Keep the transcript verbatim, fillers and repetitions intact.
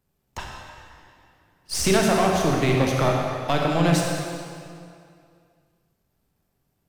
Sinänsä absurdia, koska aika monesti